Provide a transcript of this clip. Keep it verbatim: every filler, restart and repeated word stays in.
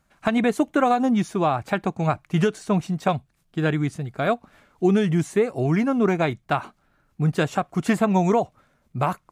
한 입에 쏙 들어가는 뉴스와 찰떡궁합, 디저트송 신청 기다리고 있으니까요. 오늘 뉴스에 어울리는 노래가 있다. 문자 샵 구칠삼공으로 막